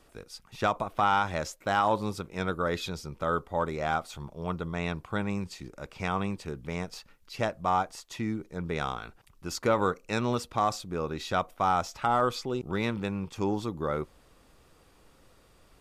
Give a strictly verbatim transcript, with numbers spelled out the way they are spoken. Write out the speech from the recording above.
this. Shopify has thousands of integrations and third-party apps from on-demand printing to accounting to advanced chatbots to and beyond. Discover endless possibilities. Shopify is tirelessly reinventing tools of growth.